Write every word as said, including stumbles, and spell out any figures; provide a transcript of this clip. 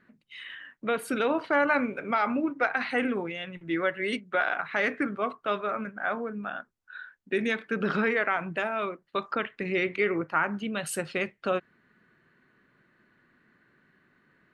بس اللي هو فعلا معمول بقى حلو، يعني بيوريك بقى حياة البطة بقى من أول ما الدنيا بتتغير عندها وتفكر تهاجر وتعدي مسافات